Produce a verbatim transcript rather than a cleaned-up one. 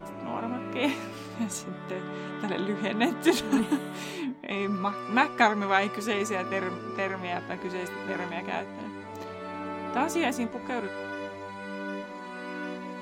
Nuoramäkeen. Ja sitten tälle lyhennettynä. Ei mäkkarmi vai kyseisiä ter- termiä tai kyseistä termiä käyttänyt. Tanssiaisiin pukeudut